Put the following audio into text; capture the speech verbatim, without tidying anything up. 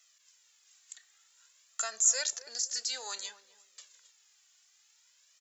концерт на стадионе